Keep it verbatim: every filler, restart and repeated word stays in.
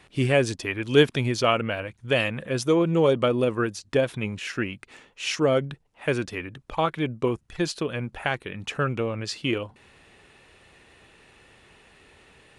He hesitated, lifting his automatic, then, as though annoyed by Leverett's deafening shriek, shrugged, hesitated, pocketed both pistol and packet, and turned on his heel.